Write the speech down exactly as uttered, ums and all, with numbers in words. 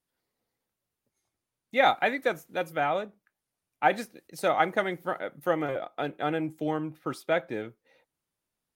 Yeah, I think that's that's valid. I just so I'm coming from from a, an uninformed perspective.